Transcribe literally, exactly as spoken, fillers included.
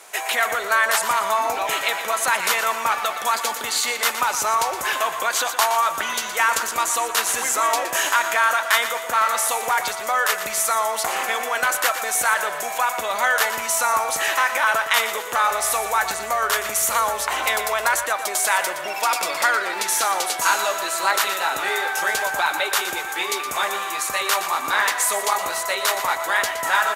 Carolina's my home, and plus I hit them out the park, don't be shit in my zone. A bunch of R B Is, cause my soldiers is on. I got an anger problem, so I just murdered these songs. And when I step inside the booth, I put hurt in these songs. I got an anger problem, so I just murder these songs. And when I step inside the booth, I put hurt in these songs. I love this life that I live, dream about making it big. Money is stay on my mind, so I'ma stay on my grind. Not a